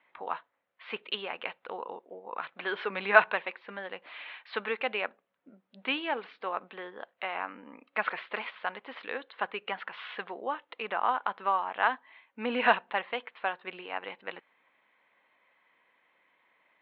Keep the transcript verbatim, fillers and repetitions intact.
på sitt eget och, och, och att bli så miljöperfekt som möjligt, så brukar det dels då bli eh, ganska stressande till slut, för att det är ganska svårt idag att vara miljöperfekt, för att vi lever i ett väldigt